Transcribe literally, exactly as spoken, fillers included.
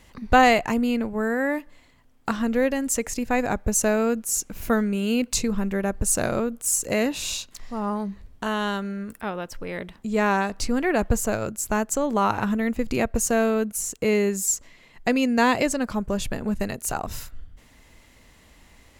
But I mean, we're one hundred sixty-five episodes, for me two hundred episodes ish. Wow. Um oh, that's weird. Yeah, two hundred episodes, that's a lot. One hundred fifty episodes is, I mean, that is an accomplishment within itself.